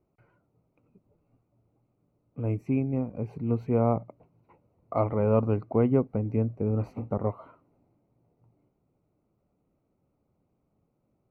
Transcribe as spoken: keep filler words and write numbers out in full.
La insignia es lucida alrededor del cuello, pendiente de una cinta roja.